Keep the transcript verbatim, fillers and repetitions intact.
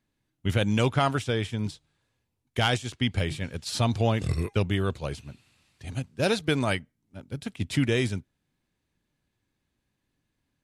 We've had no conversations. Guys, just be patient. At some point, there'll be a replacement. Damn it. That has been like, that took you two days and